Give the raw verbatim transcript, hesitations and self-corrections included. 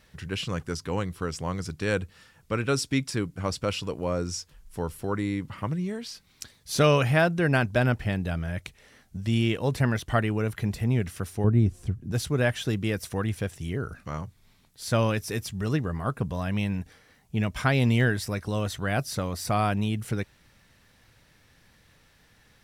tradition like this going for as long as it did. But it does speak to how special it was for forty, how many years? So had there not been a pandemic, the Old Timers Party would have continued for forty. This would actually be its forty-fifth year. Wow. So it's it's really remarkable. I mean, you know, pioneers like Lois Ratso saw a need for the